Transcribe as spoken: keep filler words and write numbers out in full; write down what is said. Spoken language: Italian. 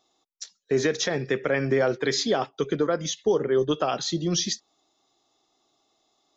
L'esercente prende altresì atto che dovrà disporre o dotarsi di un sistema